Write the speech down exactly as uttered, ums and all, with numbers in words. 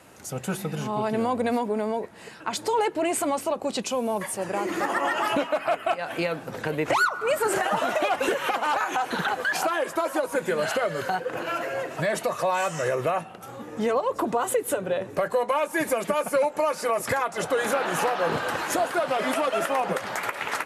Samo čuješ što drži kutiju? Ne mogu, ne mogu, ne mogu. A što lepo nisam ostala kući, čuvam ovce, brate. Ja, kad bi... Nisam smela. Šta je, šta si osjetila, šta je ono? Nešto hladno, jel da? Je li ovo kobasica, bre? Pa kobasica, šta se uplašila, skačeš, to izvadi slobodno. Šta ste da izvadi slobodno?